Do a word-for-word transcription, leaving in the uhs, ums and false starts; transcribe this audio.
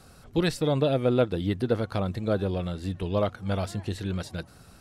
Bu restoranda əvvəllər də yeddi dəfə karantin qaydalarına zidd olaraq mərasim keçirilməsinə